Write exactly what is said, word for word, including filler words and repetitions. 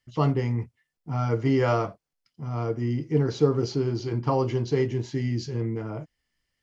funding uh, via uh, the inter-services intelligence agencies and uh,